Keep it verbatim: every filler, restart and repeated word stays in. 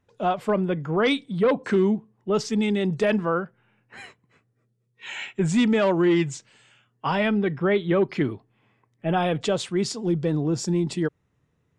uh, from the great Yoku listening in Denver. His email reads, I am the great Yoku, and I have just recently been listening to your